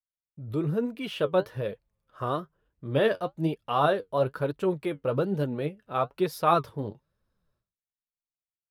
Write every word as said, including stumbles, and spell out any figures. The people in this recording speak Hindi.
दुल्हन की शपथ है, हाँ, मैं अपनी आय और खर्चों के प्रबंधन में आपके साथ हूँ।